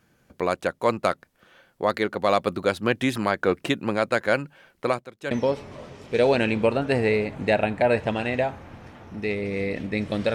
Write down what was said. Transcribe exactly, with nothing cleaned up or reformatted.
pelacak kontak. Wakil Kepala Petugas Medis Michael Kidd mengatakan telah terjadi. Pero bueno, lo importante es de, de arrancar de esta manera, de, de encontrar